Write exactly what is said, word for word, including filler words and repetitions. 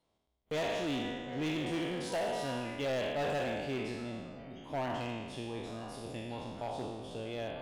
we actually we do different steps, and yeah, both having kids and then quarantining for two weeks and that sort of thing wasn't possible. So yeah.